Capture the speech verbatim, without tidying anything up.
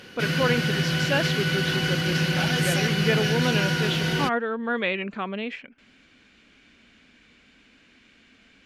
But according to the success researchers of this test together, you can get a woman and a fish apart or a mermaid in combination.